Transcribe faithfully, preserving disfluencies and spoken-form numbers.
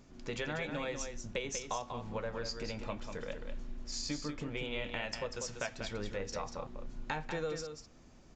They generate noise based off of whatever's getting pumped through it. Super convenient, and it's what this effect is really based off of. After those